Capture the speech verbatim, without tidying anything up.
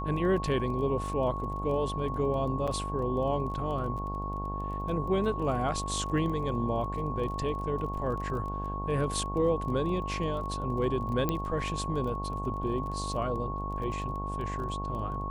An irritating little flock of gulls may go on thus for a long time, and when at last, screaming and mocking, they take their departure, they have spoilt many a chance and wasted many precious minutes of the big, silent, patient fisher's time.